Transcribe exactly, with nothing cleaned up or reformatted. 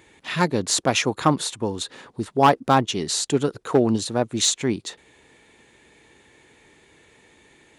Haggard special constables with white badges stood at the corners of every street.